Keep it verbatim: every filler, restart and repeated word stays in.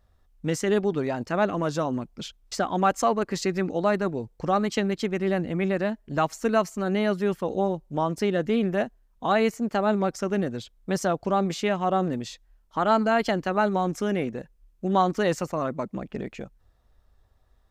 Mesele budur, yani temel amacı almaktır. İşte amaçsal bakış dediğim olay da bu. Kur'an-ı Kerim'deki verilen emirlere lafzı lafzına ne yazıyorsa o mantığıyla değil de ayetin temel maksadı nedir? Mesela Kur'an bir şeye haram demiş. Haram derken temel mantığı neydi? Bu mantığı esas alarak bakmak gerekiyor.